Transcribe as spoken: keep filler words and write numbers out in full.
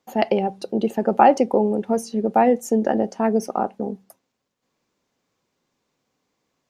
vererbt, und die Vergewaltigungen und häusliche Gewalt sind an der Tagesordnung.